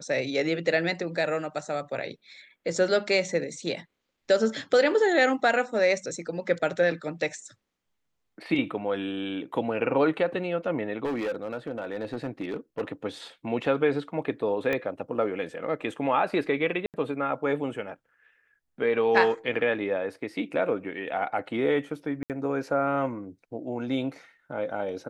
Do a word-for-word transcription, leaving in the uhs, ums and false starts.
O sea, y literalmente un carro no pasaba por ahí. Eso es lo que se decía. Entonces, podríamos agregar un párrafo de esto, así como que parte del contexto. Sí, como el, como el rol que ha tenido también el gobierno nacional en ese sentido, porque pues muchas veces como que todo se decanta por la violencia, ¿no? Aquí es como, ah, si es que hay guerrilla, entonces nada puede funcionar. Ah, Pero en realidad es que sí, claro, yo, eh, a- aquí de hecho estoy viendo esa, mm, u- un link a, a esa